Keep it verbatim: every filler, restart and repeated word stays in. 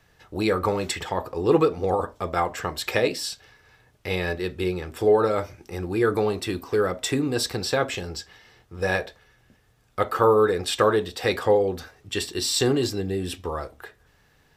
We are going to talk a little bit more about Trump's case and it being in Florida, and we are going to clear up two misconceptions that occurred and started to take hold just as soon as the news broke.